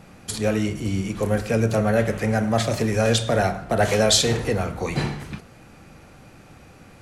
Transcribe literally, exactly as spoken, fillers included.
industrial y, y, y comercial, de tal manera que tengan más facilidades para, para quedarse en Alcoy.